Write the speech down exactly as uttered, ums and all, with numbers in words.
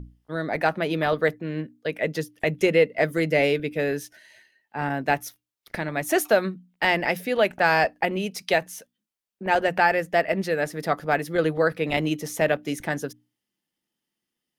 room. I got my email written. Like I just, I did it every day because uh, that's kind of my system. And I feel like that I need to get, now that that is, that engine, as we talked about, is really working, I need to set up these kinds of